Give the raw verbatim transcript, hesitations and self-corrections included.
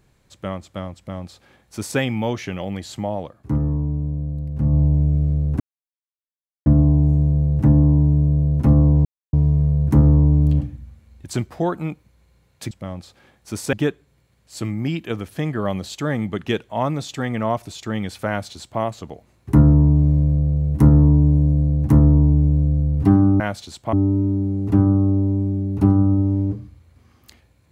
bounce, bounce, bounce. It's the same motion, only smaller. It's important to bounce. It's the same. Get some meat of the finger on the string, but get on the string and off the string as fast as possible. Fast as possible.